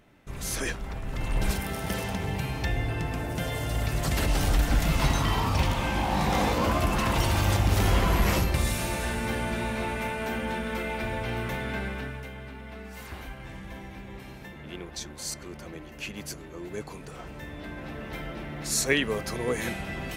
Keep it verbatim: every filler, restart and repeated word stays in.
そや。命を救うためにキリツグが埋め込んだセイバーとの縁。